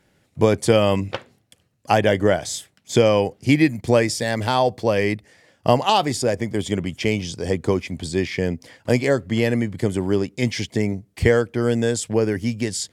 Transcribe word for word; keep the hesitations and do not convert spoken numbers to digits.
But um, I digress. So he didn't play. Sam Howell played. Um, obviously, I think there's going to be changes at the head coaching position. I think Eric Bieniemy becomes a really interesting character in this, whether he gets